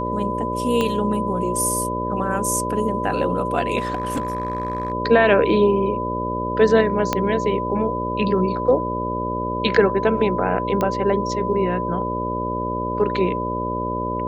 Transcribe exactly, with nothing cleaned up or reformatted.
Cuenta que lo mejor es jamás presentarle a una pareja. Claro, y pues además se me hace como ilógico y creo que también va en base a la inseguridad, ¿no? Porque